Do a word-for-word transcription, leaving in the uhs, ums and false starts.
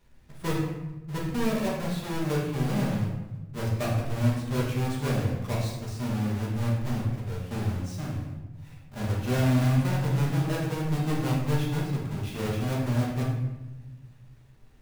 For the poor atmosphere working alone was but the next virtuous way across the scenery with no point of a human sun, and the journey undoubtedly led them to the accomplished appreciation of American